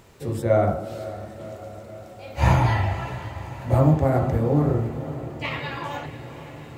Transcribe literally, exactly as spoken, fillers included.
O sea, vamos para peor.